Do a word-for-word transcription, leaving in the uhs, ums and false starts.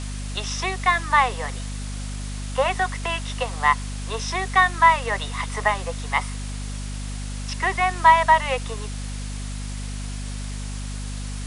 いっしゅうかんまえより。継続定期券はにしゅうかんまえより発売できます。筑前前原駅に